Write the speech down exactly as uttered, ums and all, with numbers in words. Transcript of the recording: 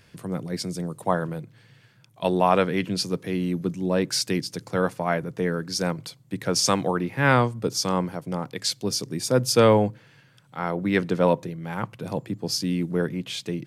from that licensing requirement. A lot of agents of the payee would like states to clarify that they are exempt because some already have, but some have not explicitly said so. Uh, we have developed a map to help people see where each state